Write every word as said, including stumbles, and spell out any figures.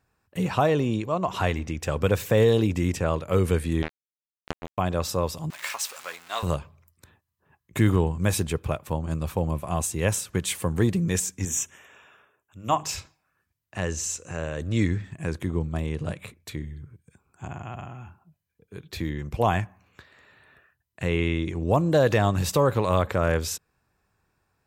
a highly, well, not highly detailed, but a fairly detailed overview. We find ourselves on the cusp of another Google Messenger platform in the form of R C S, which from reading this is not as uh, new as Google may like to uh, to imply. A wander down historical archives